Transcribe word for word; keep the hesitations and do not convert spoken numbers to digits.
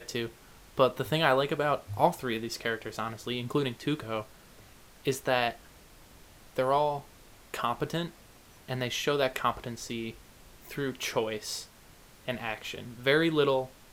to. But the thing I like about all three of these characters, honestly, including Tuco, is that they're all competent, and they show that competency through choice and action. Very little